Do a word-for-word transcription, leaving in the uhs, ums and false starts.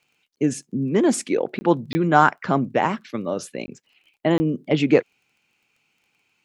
is minuscule. People do not come back from those things. And as you get